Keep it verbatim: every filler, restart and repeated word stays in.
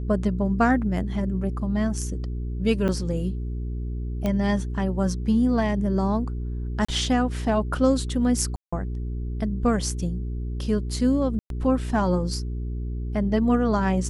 but the bombardment had recommenced vigorously, and as I was being led along, a shell fell close to my escort, and bursting, killed two of the poor fellows, and demoralized